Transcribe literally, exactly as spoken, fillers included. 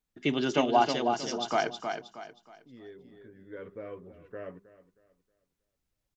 People just don't watch it, watch it, subscribe. Yeah, because you got a thousand subscribers.